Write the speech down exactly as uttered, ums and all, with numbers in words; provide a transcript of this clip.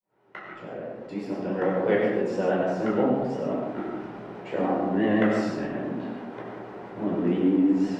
Try to do something real quick that's uh, simple. So draw on this and one of these.